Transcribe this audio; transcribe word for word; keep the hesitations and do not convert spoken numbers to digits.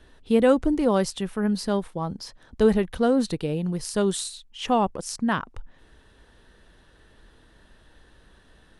He had opened the oyster for himself once, though it had closed again with so sharp a snap